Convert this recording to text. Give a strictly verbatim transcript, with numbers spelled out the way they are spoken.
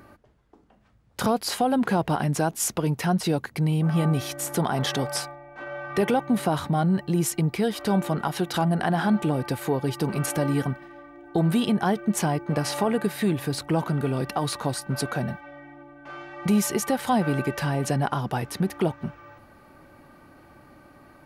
Trotz vollem Körpereinsatz bringt Hans-Jörg Gnehm hier nichts zum Einsturz. Der Glockenfachmann ließ im Kirchturm von Affeltrangen eine Handläutevorrichtung installieren, um wie in alten Zeiten das volle Gefühl fürs Glockengeläut auskosten zu können. Dies ist der freiwillige Teil seiner Arbeit mit Glocken.